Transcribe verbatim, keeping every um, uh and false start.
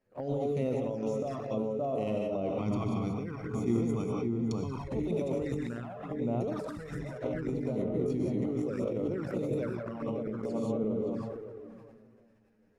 OnlyFans almost, almost, and like I talked to my therapist. He was like, he was like, I think it's crazy now. Now, it's better too. He was like, there's things that